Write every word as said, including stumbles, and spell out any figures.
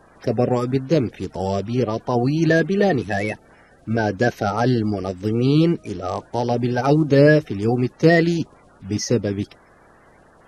تبرع بالدم في طوابير طويلة بلا نهاية، ما دفع المنظمين إلى طلب العودة في اليوم التالي بسببه.